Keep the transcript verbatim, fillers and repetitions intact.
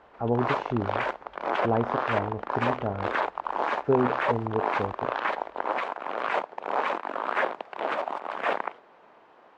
Above the shield lies a crown of three stars filled in with water.